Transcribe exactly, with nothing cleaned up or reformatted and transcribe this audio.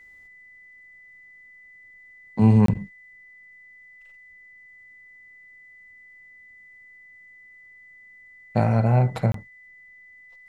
Uhum. Caraca.